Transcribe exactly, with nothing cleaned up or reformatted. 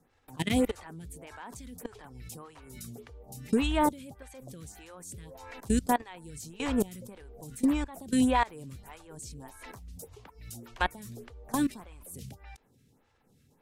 あらゆる端末でバーチャル空間を共有。ブイアール ヘッドセットを使用した空間内を自由に歩ける没入型 ブイアール へも対応します。また、カンファレンス、